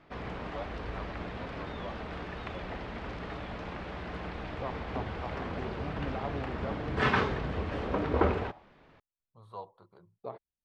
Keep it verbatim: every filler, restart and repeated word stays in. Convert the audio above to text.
صح صح صح ممكن يلعبوا بالظبط كده. صح